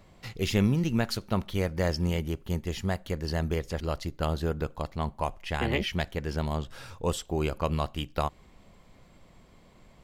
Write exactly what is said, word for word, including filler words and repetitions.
És én mindig meg szoktam kérdezni egyébként, és megkérdezem Bérces Lacita az Ördögkatlan kapcsán, uh-huh. és megkérdezem az Oszkó Jakab Natita